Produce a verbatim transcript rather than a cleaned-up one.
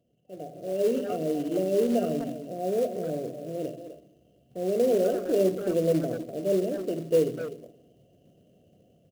കണ്ടോ ആയി ആയി ലൈനായി ആയോ ആയോ അങ്ങനെ അങ്ങനെയുള്ള വേർഡ്സുകളുണ്ടാവും അതെല്ലാം തിരുത്തെഴുതാം.